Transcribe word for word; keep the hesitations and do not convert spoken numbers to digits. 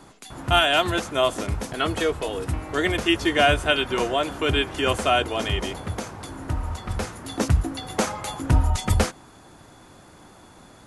Hi, I'm Rhys Nelson. And I'm Joe Foley. We're going to teach you guys how to do a one-footed heel side one eighty.